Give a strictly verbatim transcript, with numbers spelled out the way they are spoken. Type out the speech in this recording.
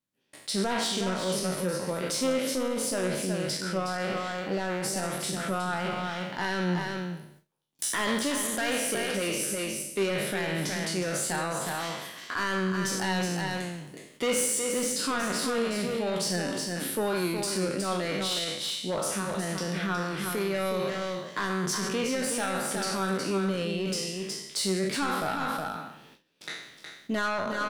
To rush, you might also feel quite tearful, so if you need to cry, allow yourself to cry. Um, and just basically be a friend to yourself. And um, this, this time it's really important for you to acknowledge what's happened and how you feel, and to give yourself the time that you need to recover. Now,